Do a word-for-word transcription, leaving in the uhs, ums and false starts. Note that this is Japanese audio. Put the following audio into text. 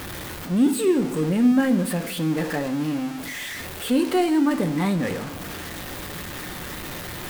にじゅうごねんまえの作品だからね、携帯がまだないのよ。